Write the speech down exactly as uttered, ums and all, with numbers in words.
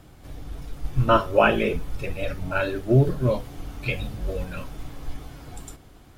Más vale tener mal burro que ninguno.